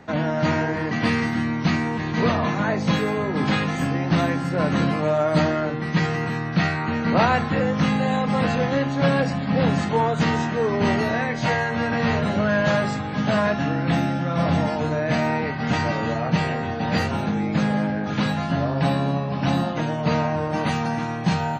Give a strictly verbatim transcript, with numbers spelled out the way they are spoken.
Well, high school seemed like such a blur. I didn't have much interest in sports in school, action and in class. I dreamed the whole day of rock and roll weekend. Oh, oh, oh.